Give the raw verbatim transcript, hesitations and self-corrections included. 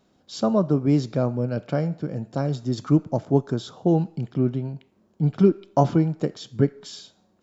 Some of the ways government are trying to entice this group of workers home including include offering tax breaks